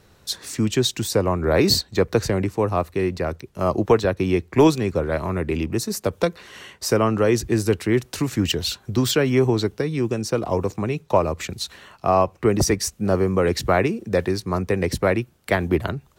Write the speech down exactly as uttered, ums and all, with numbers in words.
Futures to cell on rise. जब तक seventy four half के जाके ऊपर जाके ये क्लोज नहीं कर रहा है ऑन अ डेली बेसिस, तब तक cell on rise is the trade through futures. दूसरा ये हो सकता है you can sell out of money call options. Twenty six November expiry, that is month and expiry, can be done.